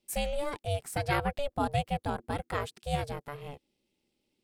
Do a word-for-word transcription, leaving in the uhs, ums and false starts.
سیلیا ایک سجاوٹی پودے کے طور پر کاشت کیا جاتا ہے۔